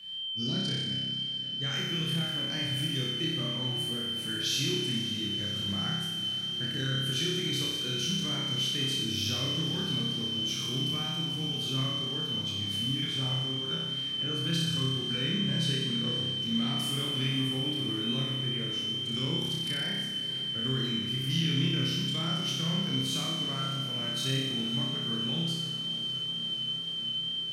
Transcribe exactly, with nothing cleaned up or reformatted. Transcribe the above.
Luidtechniek. Ja, ik wilde graag mijn eigen video tippen over verzilting die ik heb gemaakt. Kijk, uh, verzilting is dat uh, zoetwater steeds zouter wordt. En dat, dat ons grondwater bijvoorbeeld zouter wordt. En onze rivieren zouter worden. En dat is best een groot probleem. Hè? Zeker met ook klimaatverandering bijvoorbeeld. Waardoor je lange periodes van droogte krijgt. Waardoor in rivieren minder zoetwater stroomt. En het zoute water vanuit zee komt makkelijker het land